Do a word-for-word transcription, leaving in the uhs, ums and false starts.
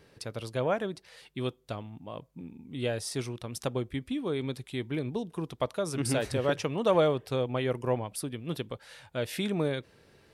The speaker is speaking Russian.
хотят разговаривать, и вот там я сижу там с тобой, пью пиво, и мы такие, блин, было бы круто подкаст записать, а о чем? Ну, давай вот «Майор Грома» обсудим, ну, типа, фильмы,